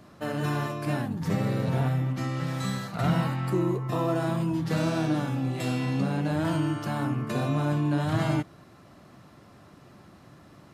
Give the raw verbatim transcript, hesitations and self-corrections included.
Akan terang, aku orang tenang yang menantang kemenangan.